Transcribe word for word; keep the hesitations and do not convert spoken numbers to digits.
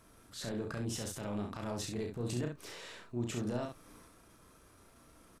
шайлоо комиссиясы тарабынан каралышы керек болчу деп учурда